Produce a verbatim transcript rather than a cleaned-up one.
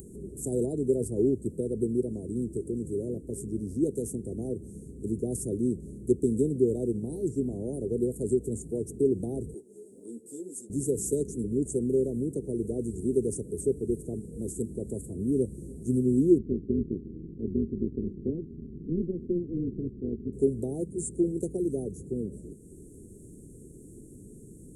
sai lá do Grajaú, que pega a Belmira Marim, Teotônio Vilela, para se dirigir até Santo Amaro, ele gasta ali, dependendo do horário, mais de uma hora. Agora ele vai fazer o transporte pelo barco em quinze, dezessete minutos, vai melhorar muito a qualidade de vida dessa pessoa, poder ficar mais tempo com a tua família, diminuir o teu tempo dentro do transporte, e vai ter um transporte com barcos com muita qualidade, com